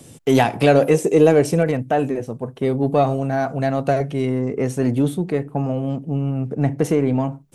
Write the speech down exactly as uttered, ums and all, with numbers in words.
Ya, claro, es, es la versión oriental de eso, porque ocupa una, una nota que es el yuzu, que es como un- un- una especie de limón.